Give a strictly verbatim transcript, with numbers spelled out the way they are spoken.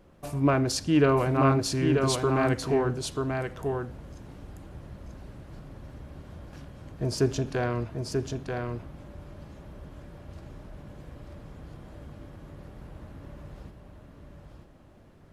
of my mosquito and my onto mosquito the spermatic and cord. The spermatic cord. And cinch it down. And cinch it down.